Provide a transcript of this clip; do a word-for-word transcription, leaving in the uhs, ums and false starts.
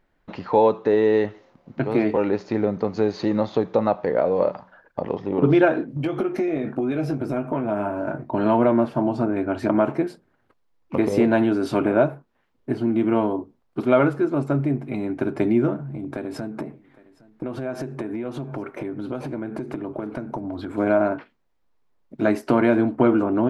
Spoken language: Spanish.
Quijote, Ok. cosas por el estilo. Entonces sí, no soy tan apegado a, a los Pues libros. mira, yo creo que pudieras empezar con la, con la obra más famosa de García Márquez, que Ok, es Cien años de soledad. Es un libro, pues la verdad es que es bastante in- entretenido, e interesante. No se hace tedioso porque pues básicamente te lo cuentan como si fuera la historia de un pueblo, ¿no?